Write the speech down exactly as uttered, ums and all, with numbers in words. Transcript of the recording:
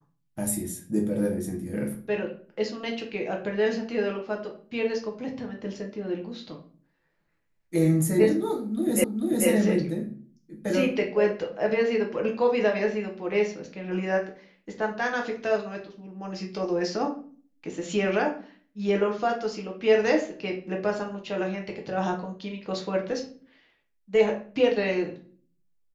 Así es, de perder el sentido del olfato. Pero es un hecho que al perder el sentido del olfato pierdes completamente el sentido del gusto. ¿En serio? Es No, no, es, no en serio. necesariamente, Sí, pero te cuento, había sido por el COVID, había sido por eso, es que en realidad están tan afectados, ¿no?, tus pulmones y todo eso, que se cierra, y el olfato, si lo pierdes, que le pasa mucho a la gente que trabaja con químicos fuertes, deja- pierde.